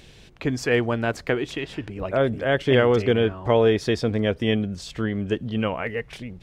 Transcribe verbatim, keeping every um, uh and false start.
can say when that's coming. It should be like... Uh, any, actually, any I was going to probably say something at the end of the stream that, you know, I actually